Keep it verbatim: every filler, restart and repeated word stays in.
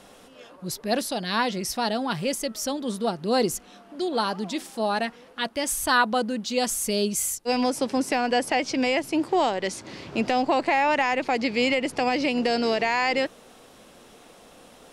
Os personagens farão a recepção dos doadores do lado de fora até sábado, dia seis. O Hemosul funciona das sete e meia às cinco horas. Então, qualquer horário pode vir, eles estão agendando o horário.